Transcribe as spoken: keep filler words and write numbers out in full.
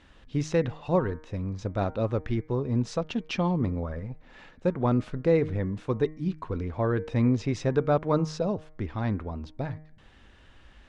He said horrid things about other people in such a charming way that one forgave him for the equally horrid things he said about oneself behind one's back.